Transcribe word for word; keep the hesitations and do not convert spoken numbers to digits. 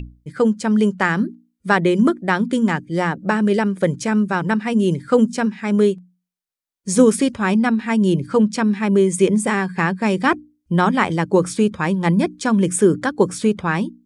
nghìn không trăm lẻ tám và đến mức đáng kinh ngạc là ba mươi lăm phần trăm vào năm hai nghìn không trăm hai mươi. Dù suy thoái năm hai nghìn không trăm hai mươi diễn ra khá gay gắt, nó lại là cuộc suy thoái ngắn nhất trong lịch sử các cuộc suy thoái.